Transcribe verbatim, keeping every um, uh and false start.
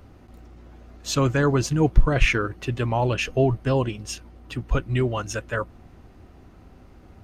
So there was no pressure to demolish old buildings to put new ones at their